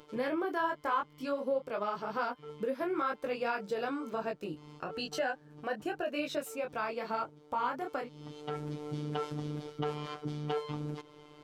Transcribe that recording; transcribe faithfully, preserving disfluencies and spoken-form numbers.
नर्मदा ताप्त्योः प्रवाहः बृहन्मात्रया जलं वहति, अपि च मध्यप्रदेशस्य प्रायः पादपरि